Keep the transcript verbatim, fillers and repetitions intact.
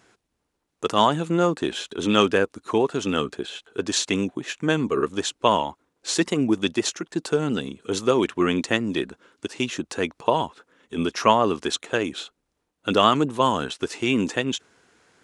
But I have noticed, as no doubt the court has noticed, a distinguished member of this bar sitting with the district attorney as though it were intended that he should take part in the trial of this case, and I am advised that he intends